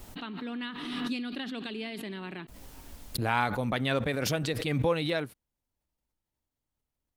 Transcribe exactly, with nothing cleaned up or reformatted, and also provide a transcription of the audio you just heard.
Pamplona y en otras localidades de Navarra. La ha acompañado Pedro Sánchez, quien pone ya el